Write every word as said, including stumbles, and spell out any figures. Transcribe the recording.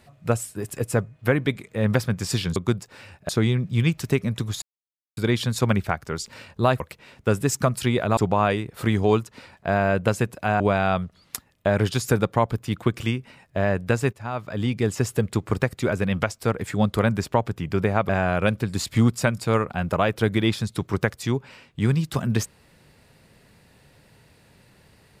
That's it's, it's a very big investment decision. So good. So you you need to take into consideration so many factors. Like, does this country allow to buy freehold? Uh, does it uh, um, uh, register the property quickly? Uh, does it have a legal system to protect you as an investor if you want to rent this property? Do they have a rental dispute center and the right regulations to protect you? You need to understand